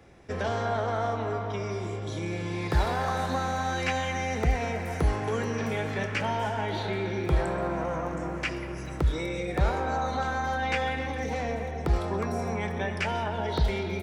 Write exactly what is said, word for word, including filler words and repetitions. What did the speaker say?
धाम की ये रामायण है, पुण्य कथा श्री राम की। ये रामायण है, पुण्य कथा श्री